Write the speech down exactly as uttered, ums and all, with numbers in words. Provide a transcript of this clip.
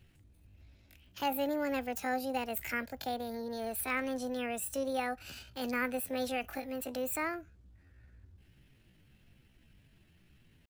Has anyone ever told you that it's complicated and you need a sound engineer, a studio, and all this major equipment to do so?